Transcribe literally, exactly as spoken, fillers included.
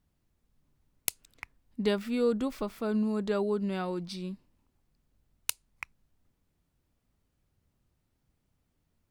Ɖeviwo ɖo fefenuwo ɖe wo nɔewo dzi.